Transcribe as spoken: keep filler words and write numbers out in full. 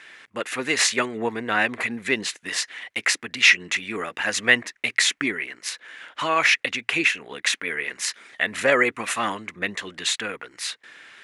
But for this young woman, I am convinced this expedition to Europe has meant experience, harsh educational experience, and very profound mental disturbance.